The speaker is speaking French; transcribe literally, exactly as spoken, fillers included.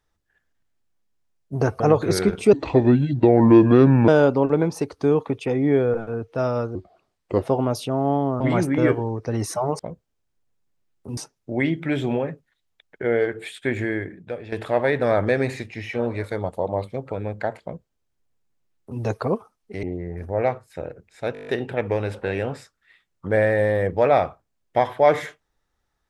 D'accord. Alors, Donc, est-ce que euh, tu as travaillé dans le même... euh, dans le même secteur que tu as eu euh, ta, ta formation, ton oui, oui, master euh, ou ta licence? oui, plus ou moins, euh, puisque je, dans- j'ai travaillé dans la même institution où j'ai fait ma formation pendant quatre ans. D'accord. Et voilà, ça, ça a été une très bonne expérience. Mais voilà, parfois,